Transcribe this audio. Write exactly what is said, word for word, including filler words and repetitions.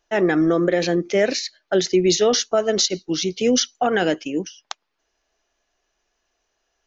Tant amb nombres enters, els divisors poden ser positius o negatius.